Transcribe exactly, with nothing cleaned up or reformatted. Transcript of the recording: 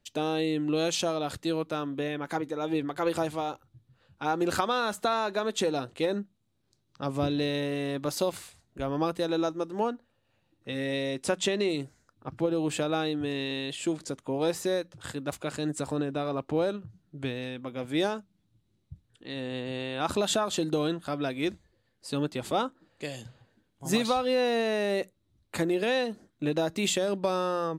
שתיים, לא ישר להכתיר אותם במכבי תל אביב, מכבי חיפה. המלחמה עשתה גם את שלה, כן? אבל uh, בסוף, גם אמרתי על אלעד מדמון, uh, צד שני, הפועל ירושלים uh, שוב קצת קורסת, דווקא אחרי ניצחון נהדר על הפועל, בגביע. Uh, אחלה שער של דוין, חייב להגיד, סיומת יפה. כן. זיו אריה, כנראה, לדעתי, יישאר